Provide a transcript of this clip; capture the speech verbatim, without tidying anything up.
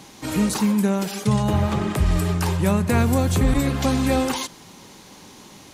平行地说，要带我去环游。